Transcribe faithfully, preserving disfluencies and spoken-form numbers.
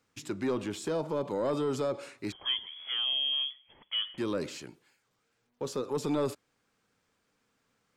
to build yourself up or others up. It's manipulation. What's a, what's another?